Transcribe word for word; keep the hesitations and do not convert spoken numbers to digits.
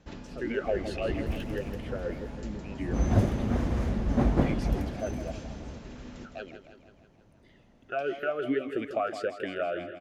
through the ice, I can hear the charge of the That was waiting for the call second,